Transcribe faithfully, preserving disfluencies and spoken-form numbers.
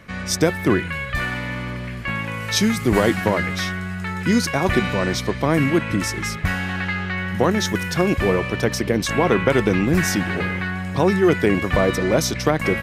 Step three. Choose the right varnish. Use Alkyd varnish for fine wood pieces. Varnish with tung oil protects against water better than linseed oil. Polyurethane provides a less attractive